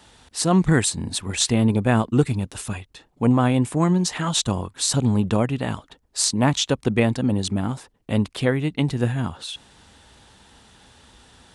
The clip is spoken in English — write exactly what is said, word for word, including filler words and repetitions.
Some persons were standing about looking at the fight when my informant's house dog suddenly darted out, snatched up the bantam in his mouth, and carried it into the house.